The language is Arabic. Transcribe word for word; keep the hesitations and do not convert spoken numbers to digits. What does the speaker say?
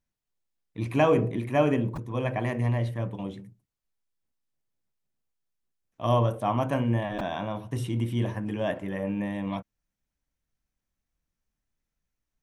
الكلاود الكلاود اللي كنت بقول لك عليها دي هناقش فيها بروجكت. اه بس عامة آه، انا ما حطيتش ايدي فيه لحد دلوقتي لان